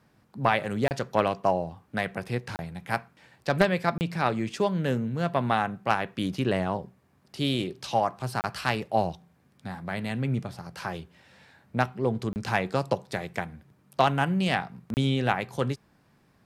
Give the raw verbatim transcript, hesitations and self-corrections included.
ใบอนุญาตจากกลต.ในประเทศไทยนะครับจำได้ไหมครับมีข่าวอยู่ช่วงหนึ่งเมื่อประมาณปลายปีที่แล้วที่ถอดภาษาไทยออกนะ Binance ไม่มีภาษาไทยนักลงทุนไทยก็ตกใจกันตอนนั้นเนี่ยมีหลายคนที่